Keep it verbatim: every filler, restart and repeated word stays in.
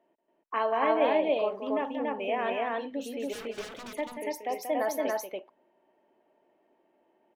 Abade koordinagunean bildu ziren, hitzak prestatzen hasteko.